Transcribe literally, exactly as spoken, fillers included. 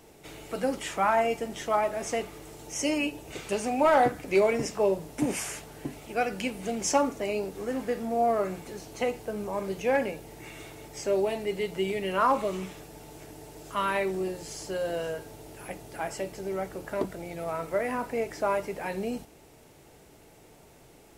But they'll try it and try it. I said, see, it doesn't work. The audience go, poof. You got to give them something, a little bit more, and just take them on the journey. So when they did the Union album, I was, uh, I, I said to the record company, you know, I'm very happy, excited. I need